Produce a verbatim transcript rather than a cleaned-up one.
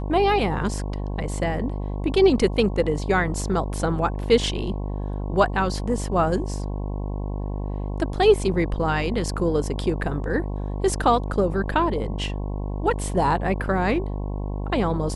"May I ask," I said, beginning to think that his yarn smelt somewhat fishy, "what house this was?" "The place," he replied, as cool as a cucumber, "is called Clover Cottage." "What's that?" I cried. I almost